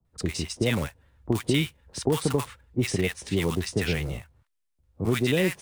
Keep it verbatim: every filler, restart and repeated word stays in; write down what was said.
системы, путей, способов и средств его достижения. Выделяется